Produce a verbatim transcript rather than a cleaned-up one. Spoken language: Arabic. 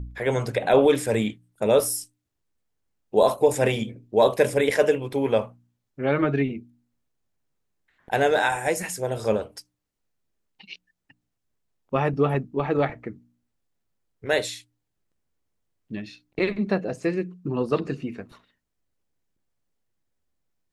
حاجه منطقيه، اول فريق خلاص، واقوى فريق، واكتر فريق خد البطوله. ريال مدريد. انا بقى عايز احسبها لك غلط. واحد واحد واحد واحد كده. ماشي. ماشي. امتى تأسست منظمة الفيفا؟